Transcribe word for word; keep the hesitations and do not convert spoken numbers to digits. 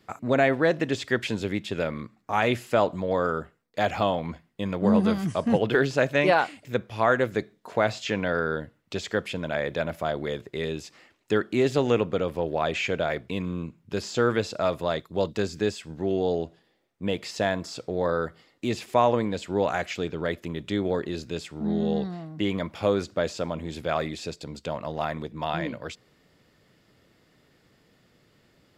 when I read the descriptions of each of them, I felt more at home in the world mm-hmm. of upholders, I think. Yeah. The part of the questioner description that I identify with is there is a little bit of a why should I in the service of like, well, does this rule make sense, or is following this rule actually the right thing to do, or is this rule mm. being imposed by someone whose value systems don't align with mine? Mm. Or